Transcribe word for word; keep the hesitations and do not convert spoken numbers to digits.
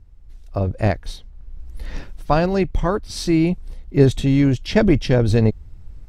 of x. Finally, part C is to use Chebyshev's inequality.